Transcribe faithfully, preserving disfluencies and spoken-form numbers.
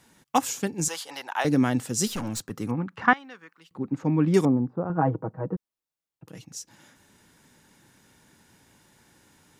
Oft finden sich in den allgemeinen Versicherungsbedingungen keine wirklich guten Formulierungen zur Erreichbarkeit des Verbrechens.